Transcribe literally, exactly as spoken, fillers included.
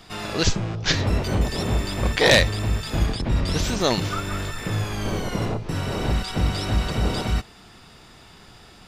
This okay. This is um